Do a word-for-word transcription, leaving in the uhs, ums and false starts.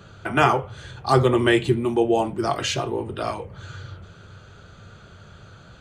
And now, I'm going to make him number one without a shadow of a doubt.